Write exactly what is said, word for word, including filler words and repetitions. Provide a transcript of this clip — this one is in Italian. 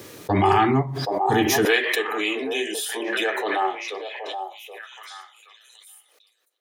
Romano ricevette quindi il suddiaconato.